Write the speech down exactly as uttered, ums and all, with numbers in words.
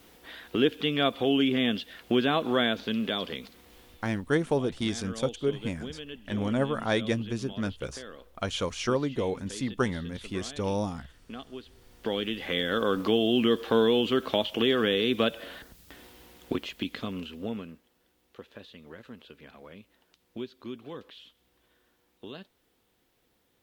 lifting up holy hands without wrath and doubting. I am grateful that he is in such good hands, and whenever I again visit Memphis, I shall surely go and see Brigham if he is still alive. Not with broidered hair, or gold, or pearls, or costly array, but which becomes woman professing reverence of Yahweh, with good works. Let